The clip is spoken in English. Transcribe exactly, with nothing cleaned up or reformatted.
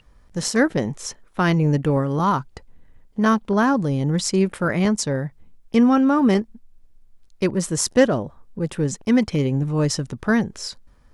The servants, finding the door locked, knocked loudly and received for answer, "In one moment." It was the spittle, which was imitating the voice of the prince.